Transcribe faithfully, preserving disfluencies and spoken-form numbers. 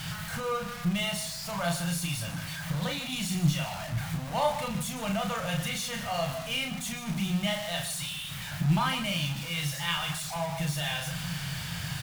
could miss the rest of the season. Ladies and gentlemen, welcome to another edition of Into the Net F C. My name is Alex Alcazaz.